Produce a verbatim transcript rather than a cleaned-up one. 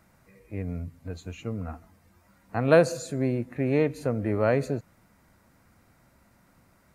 in the Sushumna. Unless we create some devices